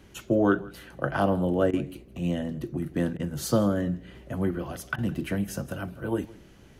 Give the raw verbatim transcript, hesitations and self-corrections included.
sport or out on the lake and we've been in the sun and we realize I need to drink something. I'm really